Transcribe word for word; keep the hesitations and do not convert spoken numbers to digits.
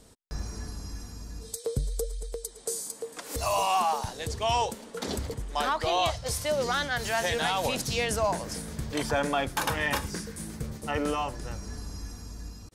Oh, let's go. My How God. can you still run, Andras? You're like fifty years old. These are my friends. I love them.